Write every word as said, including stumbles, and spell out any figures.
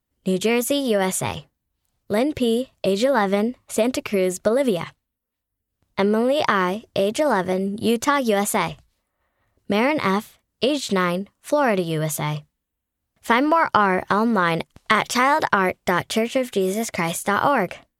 New Jersey, U S A. Lynn P., age eleven, Santa Cruz, Bolivia. Emily I., age eleven, Utah, U S A. Marin F., age nine, Florida, U S A. Find more art online at child art dot church of jesus christ dot org.